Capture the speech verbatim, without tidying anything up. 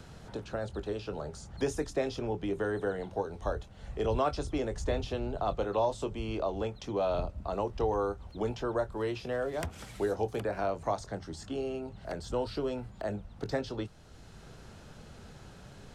transportation links. This extension will be a very, very important part. It'll not just be an extension, uh, but it'll also be a link to a, an outdoor winter recreation area. We are hoping to have cross-country skiing and snowshoeing and potentially